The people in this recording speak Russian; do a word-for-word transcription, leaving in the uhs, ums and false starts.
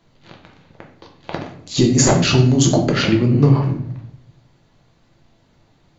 Я не слышал музыку, пошли вы нахуй.